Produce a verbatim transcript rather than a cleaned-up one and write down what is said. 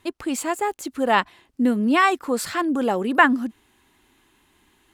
फैसा जाथिफोरा नोंनि आयखौ सानबोलावरि बांहोदों।